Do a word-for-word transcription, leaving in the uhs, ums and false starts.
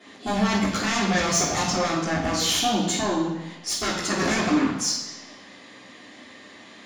He heard the cloudburst at Atalanta as she, too, spoke to the Bergamots.